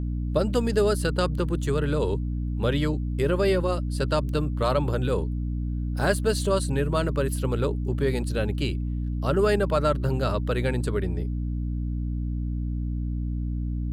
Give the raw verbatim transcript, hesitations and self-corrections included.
పంతొమ్మిదవ శతాబ్దపు చివరలో మరియు ఇరవైవ శతాబ్దం ప్రారంభంలో ఆస్బెస్టాస్ నిర్మాణ పరిశ్రమలో ఉపయోగించడానికి అనువైన పదార్థంగా పరిగణించబడింది.